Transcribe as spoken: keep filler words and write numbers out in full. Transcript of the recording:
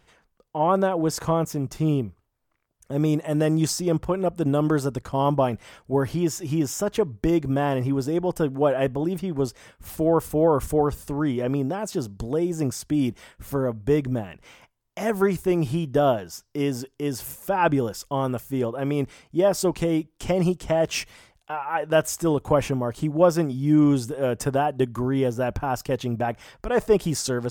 on that Wisconsin team. I mean, and then you see him putting up the numbers at the combine where he's he is such a big man, and he was able to, what, I believe he was four four or four three. I mean, that's just blazing speed for a big man. Everything he does is is fabulous on the field. I mean, yes, okay, can he catch? Uh, that's still a question mark. He wasn't used uh, to that degree as that pass-catching back, but I think he's serviceable.